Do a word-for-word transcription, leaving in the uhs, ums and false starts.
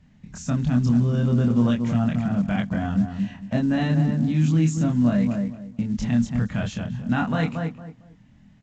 sometimes a little bit of electronic kind of background, and then usually some like intense percussion. Not like